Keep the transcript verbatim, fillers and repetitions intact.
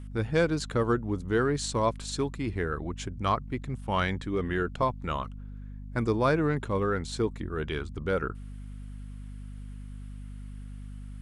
The head is covered with very soft silky hair which should not be confined to a mere top knot, and the lighter in color and silkier it is, the better.